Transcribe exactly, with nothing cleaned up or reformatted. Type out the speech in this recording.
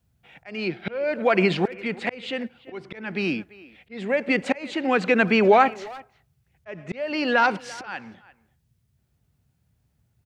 And he heard what his reputation was going to be. His reputation was going to be what? A dearly loved son.